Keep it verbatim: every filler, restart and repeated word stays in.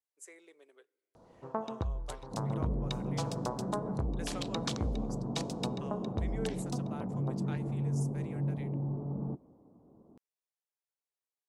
insanely minimal. Uh, but we'll talk about that later. Let's talk about Vimeo first. Uh, Vimeo is such a platform which I feel is very underrated.